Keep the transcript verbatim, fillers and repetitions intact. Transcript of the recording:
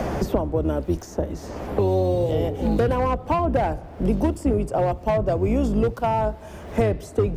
This one but now big size. Oh. Yeah. Mm. Then our powder, the good thing with our powder, we use local herbs to